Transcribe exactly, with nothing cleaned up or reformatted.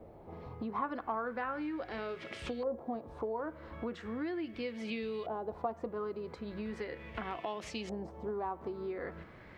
You have an R value of four point four, which really gives you uh, the flexibility to use it uh, all seasons throughout the year.